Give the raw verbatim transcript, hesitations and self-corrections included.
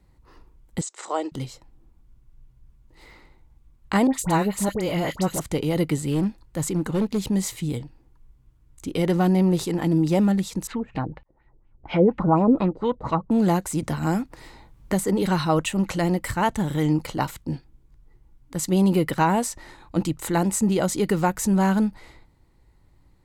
ist freundlich. Eines Tages hatte er etwas auf der Erde gesehen, das ihm gründlich missfiel. Die Erde war nämlich in einem jämmerlichen Zustand. Hellbraun und so trocken lag sie da, dass in ihrer Haut schon kleine Kraterrillen klafften. Das wenige Gras und die Pflanzen, die aus ihr gewachsen waren,